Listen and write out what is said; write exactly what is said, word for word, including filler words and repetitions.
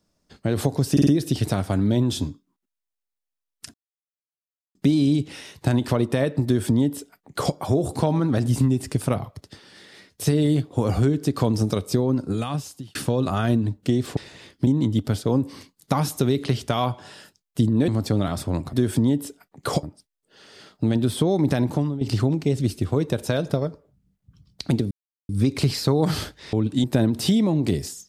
Weil du fokussierst dich jetzt auf einen Menschen. B, deine Qualitäten dürfen jetzt hochkommen, weil die sind jetzt gefragt. C, erhöhte Konzentration, lass dich voll ein, geh voll in die Person, dass du wirklich da die Informationen rausholen kannst. Die dürfen jetzt kommen. Und wenn du so mit deinen Kunden wirklich umgehst, wie ich dir heute erzählt habe, wenn du wirklich so mit deinem Team umgehst,